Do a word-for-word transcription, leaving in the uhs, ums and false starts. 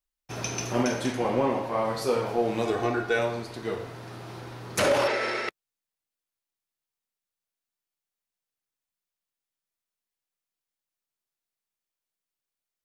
I'm at two point one oh five. I still have a whole another hundred thousands to go.